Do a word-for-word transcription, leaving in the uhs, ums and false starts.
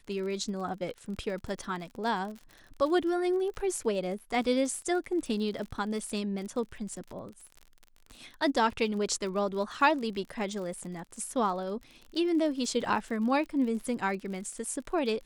the original of it from pure platonic love, but would willingly persuade us that it is still continued upon the same mental principles. A doctrine which the world will hardly be credulous enough to swallow, even though he should offer more convincing arguments to support it